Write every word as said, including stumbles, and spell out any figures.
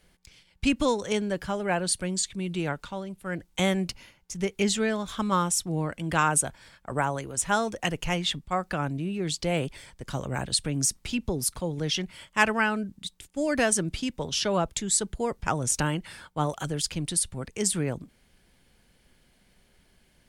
People in the Colorado Springs community are calling for an end to the Israel-Hamas war in Gaza. A rally was held at Acacia Park on New Year's Day. The Colorado Springs People's Coalition had around four dozen people show up to support Palestine, while others came to support Israel.